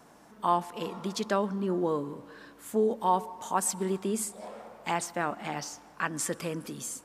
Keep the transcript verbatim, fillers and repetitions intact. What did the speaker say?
of a digital new world full of possibilities as well as uncertainties.